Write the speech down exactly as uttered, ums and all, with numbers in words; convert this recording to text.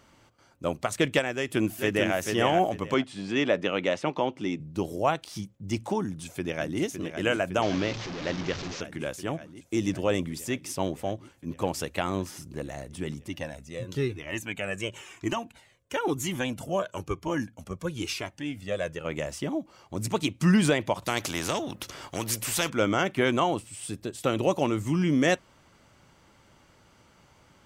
Donc, parce que le Canada est une fédération, une fédération on ne peut pas utiliser la dérogation contre les droits qui découlent du fédéralisme. fédéralisme et là, là-dedans, on met la liberté de circulation et les droits linguistiques qui sont, au fond, une conséquence de la dualité canadienne, okay. du fédéralisme canadien. Et donc, quand on dit vingt-trois, on peut pas, on peut pas y échapper via la dérogation. On dit pas qu'il est plus important que les autres. On dit tout simplement que non, c'est, c'est un droit qu'on a voulu mettre